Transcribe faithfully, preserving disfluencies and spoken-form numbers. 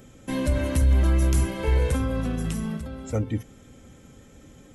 Sanctification.